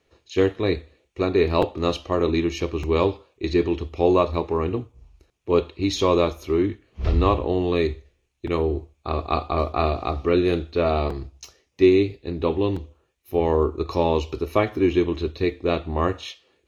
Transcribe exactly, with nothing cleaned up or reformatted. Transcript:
Certainly, plenty of help, and that's part of leadership as well. He's able to pull that help around him. But he saw that through, and not only, you know, a, a, a, a brilliant um, day in Dublin for the cause, but the fact that he was able to take that march